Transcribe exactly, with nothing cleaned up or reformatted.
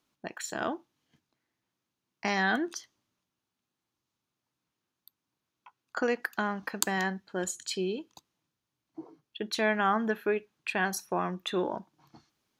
like so. And click on Command plus T to turn on the free transform tool.